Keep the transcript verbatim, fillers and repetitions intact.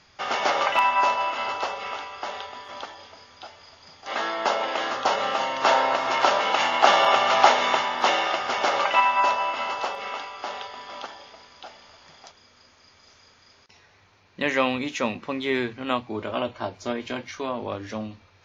nhớ rồng ít trồng phong dư nó nào cụ đó là thả rơi cho chua và rồng